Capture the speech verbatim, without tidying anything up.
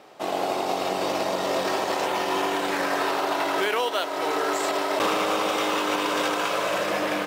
Good hold up, motors.